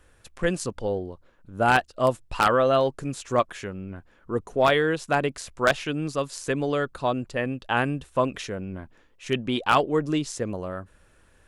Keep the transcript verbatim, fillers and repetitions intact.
principle, that of parallel construction, requires that expressions of similar content and function should be outwardly similar.